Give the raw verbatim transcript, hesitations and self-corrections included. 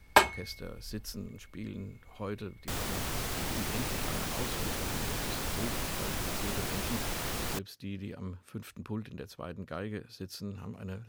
Orchester sitzen und spielen heute, die unendlich lange Ausrüstung, Menschen, selbst die, die am fünften Pult in der zweiten Geige sitzen, haben eine